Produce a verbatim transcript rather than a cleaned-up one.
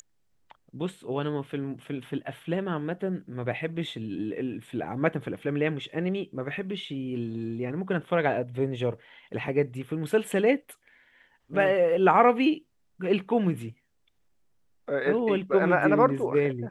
بص، هو انا ما في الم... في, ال... في الافلام عامه ما بحبش ال... ال... في ال- عامه في الافلام اللي هي مش انمي ما بحبش ال... يعني ممكن اتفرج على ادفنجر، الحاجات دي. في المسلسلات مم. بقى العربي، الكوميدي، آه، ال- هو ال- الكوميدي انا انا برضو بالنسبه لي.